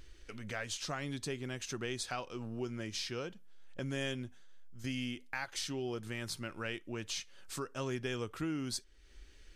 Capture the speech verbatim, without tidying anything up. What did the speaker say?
guys trying to take an extra base how when they should, and then the actual advancement rate, which for Elly De La Cruz